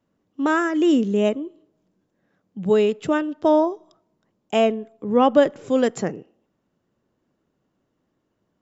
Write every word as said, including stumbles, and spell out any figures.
Mah Li Lian Boey Chuan Poh and Robert Fullerton